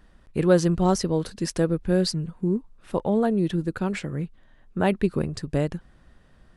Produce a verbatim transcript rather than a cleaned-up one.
It was impossible to disturb a person who, for all I knew to the contrary, might be going to bed.